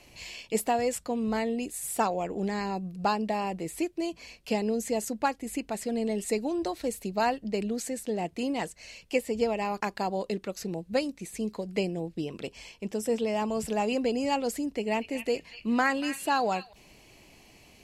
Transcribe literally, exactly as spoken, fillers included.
Esta vez con Manly Sour, una banda de Sydney que anuncia su participación en el segundo Festival de Luces Latinas que se llevará a cabo el próximo veinticinco de noviembre. Entonces le damos la bienvenida a los integrantes de Manly Sour.